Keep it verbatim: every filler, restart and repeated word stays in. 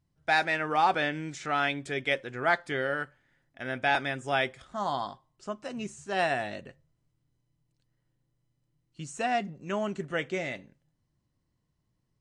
Batman and Robin trying to get the director, and then Batman's like, huh, something he said. He said no one could break in.